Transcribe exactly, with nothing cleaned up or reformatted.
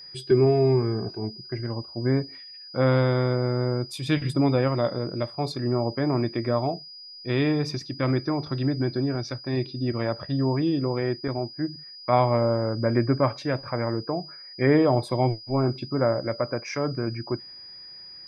Justement, euh, attends, peut-être que je vais le retrouver. Euh, tu sais, justement, d'ailleurs, la, la France et l'Union européenne en étaient garants, et c'est ce qui permettait, entre guillemets, de maintenir un certain équilibre. Et a priori, il aurait été rompu par euh, bah, les deux parties à travers le temps, et on se renvoie un petit peu la, la patate chaude du côté